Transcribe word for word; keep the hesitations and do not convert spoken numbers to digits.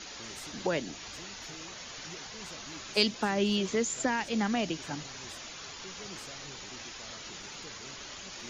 Bueno, el país está en América.